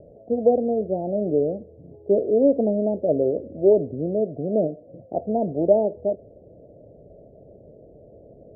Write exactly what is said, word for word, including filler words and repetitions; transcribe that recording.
अक्टूबर में जानेंगे कि एक महीना पहले वो धीमे धीमे अपना बुरा असर